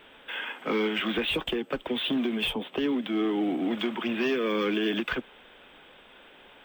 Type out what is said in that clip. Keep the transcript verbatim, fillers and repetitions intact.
Euh, je vous assure qu'il n'y avait pas de consigne de méchanceté ou de, ou, ou de briser euh, les, les traits